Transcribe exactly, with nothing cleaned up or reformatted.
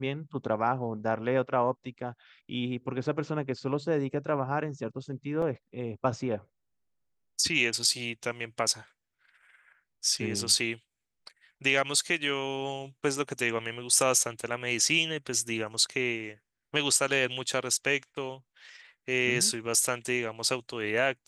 bien tu trabajo, darle otra óptica, y porque esa persona que solo se dedica a trabajar en cierto sentido es, es vacía. Sí, eso sí también pasa. Sí, eso Sí, sí. Digamos que yo, pues lo que te digo, a mí me gusta bastante la medicina y pues digamos que me gusta leer mucho al respecto. Eh, ujú, soy bastante, digamos, autodidacta.